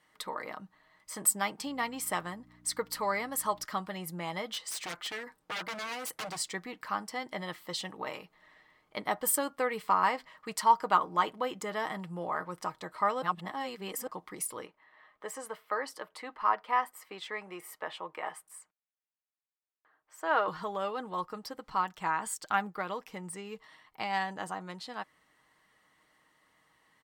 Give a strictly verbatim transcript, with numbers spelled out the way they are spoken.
Scriptorium. Since nineteen ninety-seven, Scriptorium has helped companies manage, structure, organize, and distribute content in an efficient way. In episode thirty-five, we talk about lightweight data and more with Doctor Carla Priestley. This is the first of two podcasts featuring these special guests. So, hello and welcome to the podcast. I'm Gretel Kinsey, and as I mentioned, I